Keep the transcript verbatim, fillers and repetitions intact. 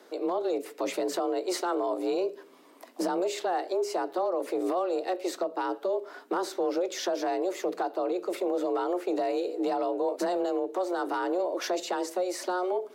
modlitw poświęcony islamowi w zamyśle inicjatorów i w woli episkopatu ma służyć szerzeniu wśród katolików i muzułmanów idei dialogu, wzajemnemu poznawaniu chrześcijaństwa i islamu,